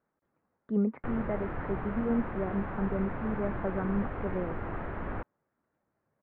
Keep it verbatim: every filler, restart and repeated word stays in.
Die Mitglieder des Präsidiums werden von der Mitgliederversammlung gewählt.